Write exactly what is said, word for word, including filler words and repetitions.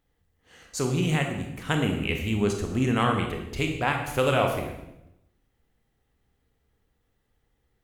So he had to be cunning if he was to lead an army to take back Philadelphia.